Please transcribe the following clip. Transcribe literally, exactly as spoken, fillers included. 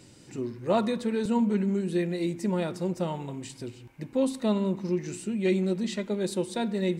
Radyo televizyon bölümü üzerine eğitim hayatını tamamlamıştır. The Post kanalının kurucusu, yayınladığı şaka ve sosyal deney